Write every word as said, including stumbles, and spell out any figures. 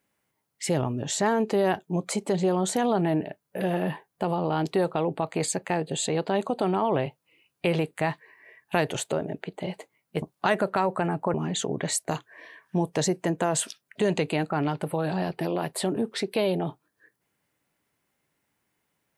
Siellä on myös sääntöjä, mutta sitten siellä on sellainen ö, tavallaan työkalupakissa käytössä, jota ei kotona ole, eli rajoitustoimenpiteet. Et aika kaukana kokonaisuudesta, mutta sitten taas työntekijän kannalta voi ajatella, että se on yksi keino